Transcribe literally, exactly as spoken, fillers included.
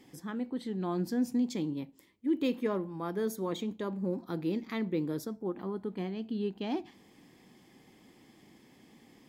हमें कुछ नॉनसेंस नहीं चाहिए। You take your mother's washing tub home again and bring us a pot. अब वो तो कह रहे हैं कि ये क्या है,